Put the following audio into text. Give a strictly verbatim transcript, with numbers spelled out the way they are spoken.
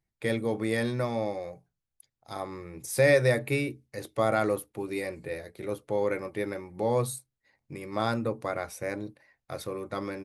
que el gobierno am, cede aquí es para los pudientes. Aquí los pobres no tienen voz ni mando para hacer absolutamente